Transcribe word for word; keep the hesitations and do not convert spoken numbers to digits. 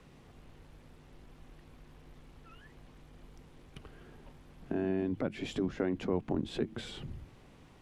And battery still showing twelve point six.